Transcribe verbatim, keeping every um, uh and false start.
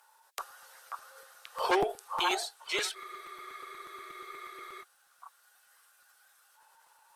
Who is this